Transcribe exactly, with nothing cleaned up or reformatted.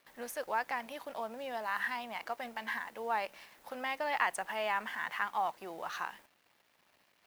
รู้สึกว่าการที่คุณโอ๊ตไม่มีเวลาให้เนี่ยก็เป็นปัญหาด้วยคุณแม่ก็เลยอาจจะพยายามหาทางออกอยู่อะค่ะ